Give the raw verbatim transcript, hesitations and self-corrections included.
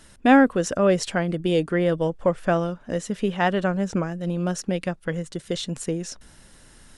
Merrick was always trying to be agreeable, poor fellow, as if he had it on his mind that he must make up for his deficiencies.